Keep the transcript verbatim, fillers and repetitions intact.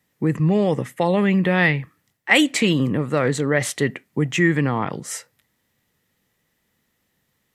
with more the following day. Eighteen of those arrested were juveniles.